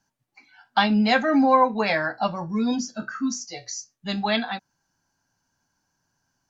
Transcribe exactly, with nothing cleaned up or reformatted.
I'm never more aware of a room's acoustics than when I'm